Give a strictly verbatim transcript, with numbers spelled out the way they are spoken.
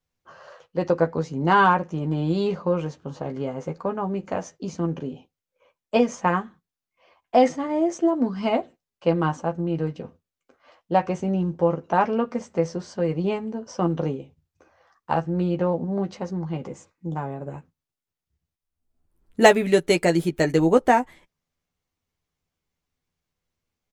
Le toca cocinar, tiene hijos, responsabilidades económicas y sonríe. Esa, esa es la mujer que más admiro yo, la que sin importar lo que esté sucediendo, sonríe. Admiro muchas mujeres, la verdad. La Biblioteca Digital de Bogotá